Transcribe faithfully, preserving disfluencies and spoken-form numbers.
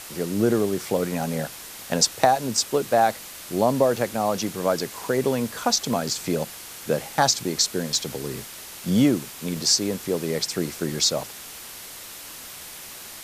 You're literally floating on air. And its patented split-back lumbar technology provides a cradling, customized feel that has to be experienced to believe. You need to see and feel the X three for yourself.